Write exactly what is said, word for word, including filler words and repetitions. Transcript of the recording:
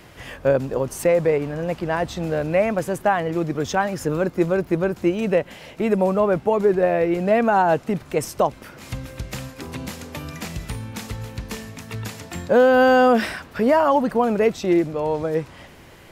od sebe i na neki način nema sastajanja ljudi, brojčanik se vrti, vrti, vrti, ide, idemo u nove pobjede i nema tipke stop. Ja uvijek volim reći